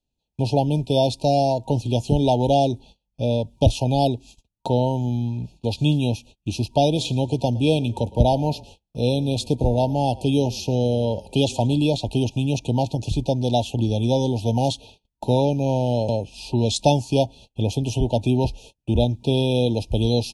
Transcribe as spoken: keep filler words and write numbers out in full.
no solamente a esta conciliación laboral, eh, personal con los niños y sus padres, sino que también incorporamos en este programa aquellos, eh, aquellas familias, aquellos niños que más necesitan de la solidaridad de los demás con uh, su estancia en los centros educativos durante los periodos